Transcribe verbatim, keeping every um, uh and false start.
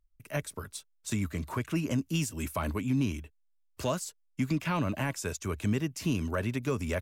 experts so you can quickly and easily find what you need. Plus, you can count on access to a committed team ready to go the